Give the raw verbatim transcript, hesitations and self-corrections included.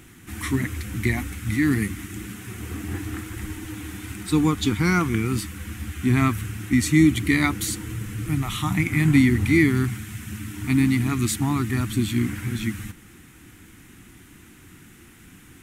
correct gap gearing. So what you have is, you have these huge gaps in the high end of your gear, and then you have the smaller gaps as you as you